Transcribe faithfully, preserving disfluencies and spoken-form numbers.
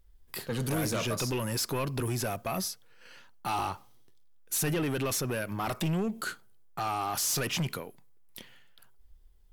Takže druhý zápas. Takže to bolo neskôr, druhý zápas. A sedeli vedľa sebe Martinuk a Svečníkov.